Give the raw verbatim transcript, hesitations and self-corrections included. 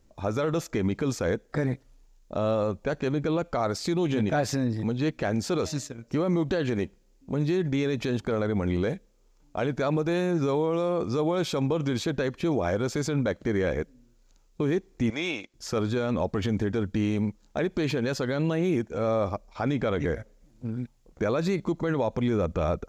Hazardous chemicals आहेत. Correct. त्या केमिकलला carcinogenic म्हणजे कॅन्सरस किंवा म्युटॅजेनिक म्हणजे डी एन ए चेंज करणारे म्हणलेलं आहे. आणि त्यामध्ये जवळ जवळ शंभर दीडशे टाईपचे व्हायरसेस अँड बॅक्टेरिया आहेत. सो हे तिन्ही सर्जन, ऑपरेशन थिएटर टीम आणि पेशंट या सगळ्यांनाही हानिकारक आहे. त्याला जी इक्विपमेंट वापरली जातात